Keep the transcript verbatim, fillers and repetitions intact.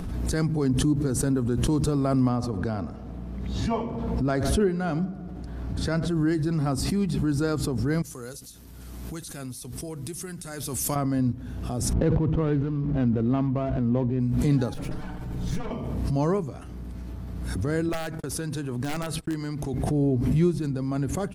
ten point two percent of the total landmass of Ghana. Like Suriname, Ashanti region has huge reserves of rainforest, which can support different types of farming as ecotourism and the lumber and logging industry. Moreover, a very large percentage of Ghana's premium cocoa used in the manufacture